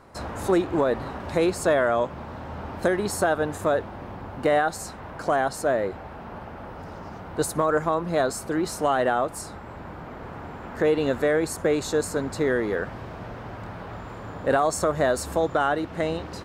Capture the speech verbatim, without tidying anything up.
Fleetwood Pace Aero thirty-seven foot gas Class A. This motorhome has three slide outs, creating a very spacious interior. It also has full body paint